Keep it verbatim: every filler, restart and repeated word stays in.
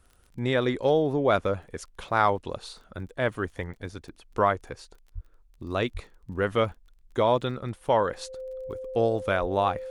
Nearly all the weather is cloudless and everything is at its brightest. Lake, river, garden and forest, with all their life.